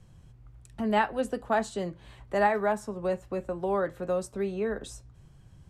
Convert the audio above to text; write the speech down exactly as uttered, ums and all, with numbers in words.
And that was the question that I wrestled with with the Lord for those three years.